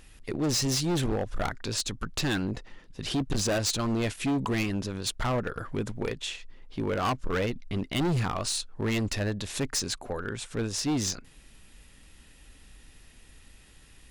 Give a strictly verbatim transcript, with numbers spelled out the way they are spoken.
It was his usual practice to pretend that he possessed only a few grains of his powder with which he would operate in any house where he intended to fix his quarters for the season.